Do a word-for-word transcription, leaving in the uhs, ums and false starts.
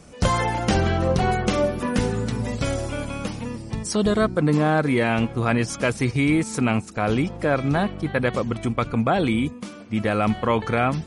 Saudara pendengar yang Tuhan Yesus kasihi, senang sekali karena kita dapat berjumpa kembali di dalam program